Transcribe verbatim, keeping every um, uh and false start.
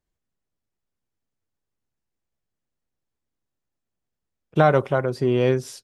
Claro, claro, sí, es